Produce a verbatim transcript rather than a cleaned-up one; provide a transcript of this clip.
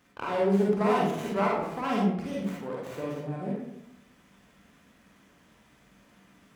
I was obliged to drop a fine pig for it, says another.